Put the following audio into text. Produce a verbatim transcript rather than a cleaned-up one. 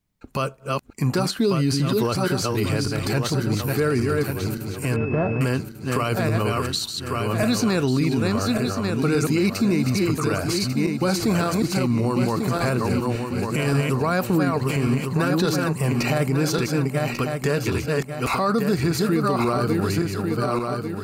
But uh, industrial but usage of electricity had the potential to be very, very effective, and that meant driving motors. Edison had a lead in the market, but as the eighteen eighties progressed, Westinghouse became more and more competitive, and the rivalry became not just antagonistic, but deadly. Part of the history of the rivalry